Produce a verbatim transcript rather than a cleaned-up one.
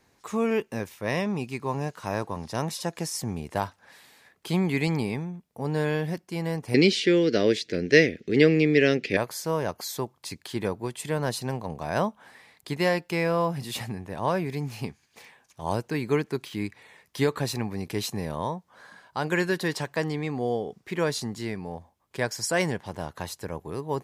쿨 에프엠 이기광의 가요광장 시작했습니다. 김유리님, 오늘 햇띠는 데니쇼 나오시던데 은영님이랑 계약서 약속 지키려고 출연하시는 건가요? 기대할게요 해주셨는데, 아 유리님, 아 또 이걸 또 기, 기억하시는 분이 계시네요. 안 그래도 저희 작가님이 뭐 필요하신지 뭐 계약서 사인을 받아 가시더라고요.